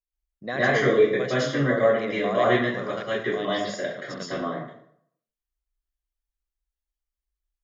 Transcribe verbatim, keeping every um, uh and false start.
Naturally, the question regarding the embodiment of a collective mindset comes to mind.